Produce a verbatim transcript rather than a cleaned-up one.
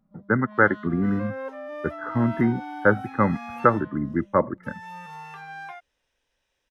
Democratic leaning, the county has become solidly Republican.